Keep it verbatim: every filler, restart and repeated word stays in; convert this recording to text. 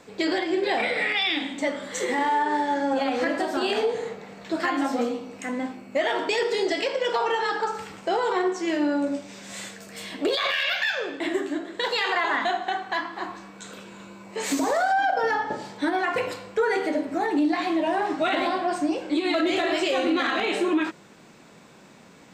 Chưa có đi rồi. Thật sao? Khăn cho phiến. Tôi khăn nào vậy? Khăn nào? Thế là một tiếng chuyên cho cái tôi có ra có tôi ăn chưa? Bila nang. Nhà mà mà. Bola. Hana là thích tôi đây cái con gila hay rồi. Bola. Ini. Ini kan sih. Ini mana? Suruh